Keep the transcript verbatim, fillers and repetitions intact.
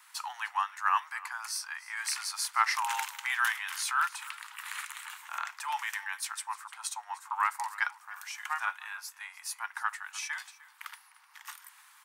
It's only one drum because it uses a special metering insert. Uh, dual metering inserts, one for pistol, one for rifle. We've got primer chute. That is the spent cartridge chute.